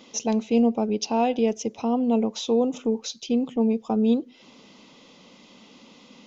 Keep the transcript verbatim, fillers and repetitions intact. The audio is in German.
bislang Phenobarbital, Diazepam, Naloxon, Fluoxetin, Clomipramin